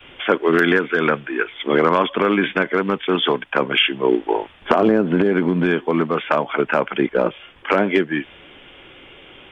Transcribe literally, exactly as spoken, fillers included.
საკვირველია ზელანდიას, მაგრამ ავსტრალიის ნაკრებმა წელსორი თამაში მოუგო. ძალიან ძლიერი გუნდი ეყოლება სამხრეთ აფრიკას. ფრანგები